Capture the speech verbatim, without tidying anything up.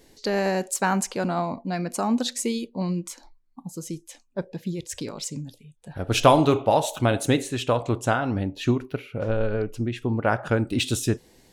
äh, zwanzig Jahre noch niemand anders gewesen und also seit etwa vierzig Jahren sind wir dort. Aber Standort passt. Ich meine, jetzt in der Stadt Luzern, wir haben Schurter äh, zum Beispiel, wo man rein könnte. Ist das jetzt